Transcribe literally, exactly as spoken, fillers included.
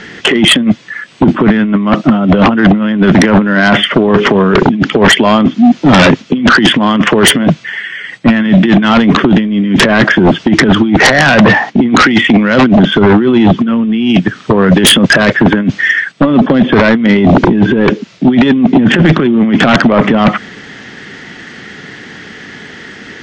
education. We put in the uh, the one hundred million dollars that the governor asked for for enforced law, uh, increased law enforcement, and it did not include any new taxes because we've had increasing revenue, so there really is no need for additional taxes. And one of the points that I made is that we didn't, you know, typically when we talk about the